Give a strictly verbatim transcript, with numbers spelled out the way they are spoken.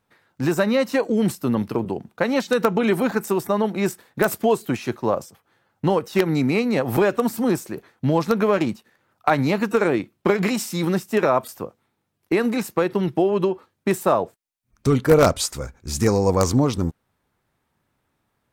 для занятия умственным трудом. Конечно, это были выходцы в основном из господствующих классов, но, тем не менее, в этом смысле можно говорить о некоторой прогрессивности рабства. Энгельс по этому поводу писал: «Только рабство сделало возможным